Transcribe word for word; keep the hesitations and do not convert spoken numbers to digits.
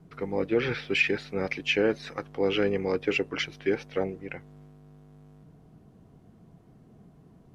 Положение молодежи существенно отличается от положения молодежи в большинстве стран мира.